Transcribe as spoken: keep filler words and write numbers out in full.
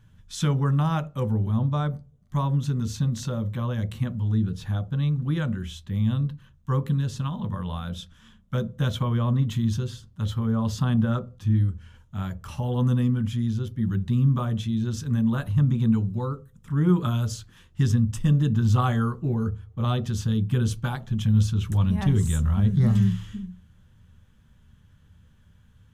So we're not overwhelmed by problems in the sense of, golly, I can't believe it's happening. We understand brokenness in all of our lives, but that's why we all need Jesus. That's why we all signed up to uh, call on the name of Jesus, be redeemed by Jesus, and then let him begin to work through us his intended desire, or what I like to say, get us back to Genesis one and yes. two again, right? Yeah.